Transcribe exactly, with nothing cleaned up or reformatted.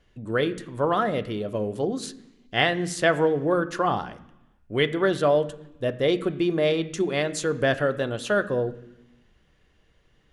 Great variety of ovals, and several were tried, with the result that they could be made to answer better than a circle